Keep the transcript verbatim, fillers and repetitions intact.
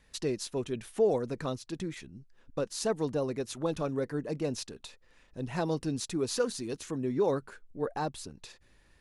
States voted for the Constitution, but several delegates went on record against it, and Hamilton's two associates from New York were absent.